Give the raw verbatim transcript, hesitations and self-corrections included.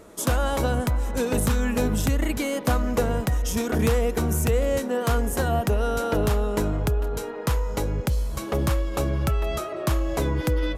Üzülüp жерге тамды, жүрегім сені аңсады.